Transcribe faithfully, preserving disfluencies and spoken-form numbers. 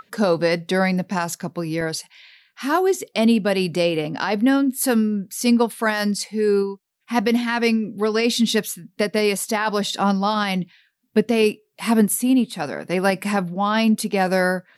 COVID during the past couple of years. How is anybody dating? I've known some single friends who have been having relationships that they established online, but they haven't seen each other. They like have wine together